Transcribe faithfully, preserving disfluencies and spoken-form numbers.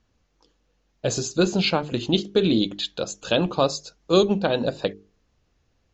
Es ist wissenschaftlich nicht belegt, dass Trennkost irgendeinen Effekt